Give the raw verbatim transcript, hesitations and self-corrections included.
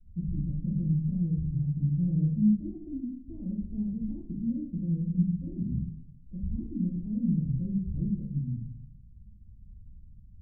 The people had been sorry to have them go, and some of them felt that without the eels to blow concern, the pond was hardly a safe place at night.